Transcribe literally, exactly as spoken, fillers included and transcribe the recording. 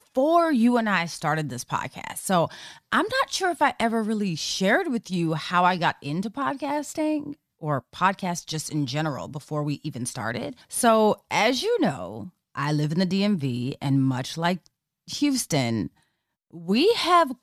before you and I started this podcast. So I'm not sure if I ever really shared with you how I got into podcasting or podcasts just in general before we even started. So as you know, I live in the D M V, and much like Houston, we have